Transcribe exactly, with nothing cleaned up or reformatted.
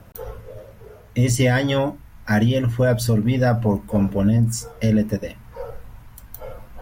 Ese año, Ariel fue absorbida por Components Ltd.